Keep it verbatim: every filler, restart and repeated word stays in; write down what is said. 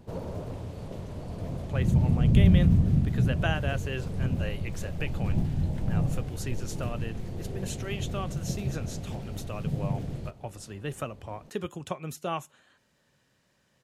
place for online gaming because they're badasses and they accept Bitcoin. Now the football season started. It's been a strange start to the season. Tottenham started well, but obviously they fell apart. Typical Tottenham stuff.